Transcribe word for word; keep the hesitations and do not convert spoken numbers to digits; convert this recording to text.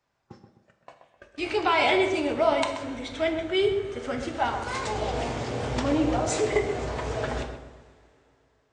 You can buy anything at Roy's from just twenty p to twenty pounds. Money well spent.